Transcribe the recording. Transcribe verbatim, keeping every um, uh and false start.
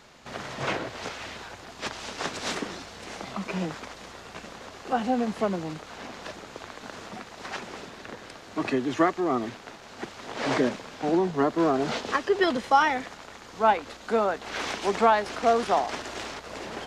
Okay. Lie down in front of him. Okay, just wrap around him. Okay, hold him, wrap around him. I could build a fire. Right, good. We'll dry his clothes off.